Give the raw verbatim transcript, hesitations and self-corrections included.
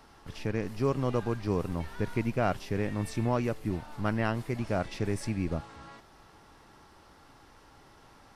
carcere giorno dopo giorno, perché di carcere non si muoia più, ma neanche di carcere si viva.